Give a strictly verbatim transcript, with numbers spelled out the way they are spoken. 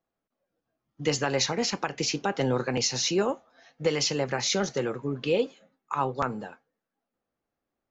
Des d'aleshores ha participat en l'organització de les celebracions de l'orgull gai a Uganda.